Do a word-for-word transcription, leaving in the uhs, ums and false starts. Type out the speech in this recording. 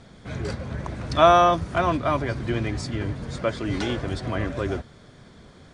Uh, I don't. I don't think I have to do anything, you know, special, unique. I just come out here and play good.